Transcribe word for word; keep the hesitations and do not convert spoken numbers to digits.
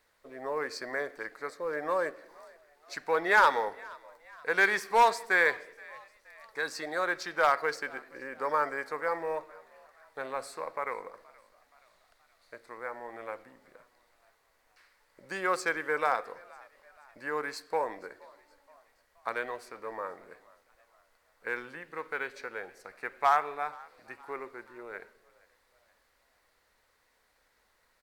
di noi si mette, ciascuno di noi ci poniamo, e le risposte che il Signore ci dà a queste domande le troviamo nella sua parola, le troviamo nella Bibbia. Dio si è rivelato, Dio risponde alle nostre domande. È il libro per eccellenza che parla di quello che Dio è.